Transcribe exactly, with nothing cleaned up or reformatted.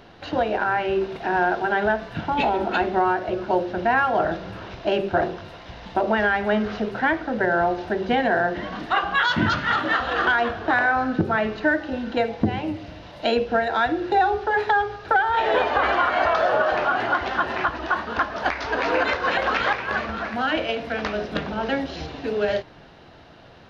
Actually, I, uh, when I left home, I brought a Quilts of Valor apron. But when I went to Cracker Barrel for dinner, I found my turkey give thanks apron on sale for half price. My apron was my mother's, who was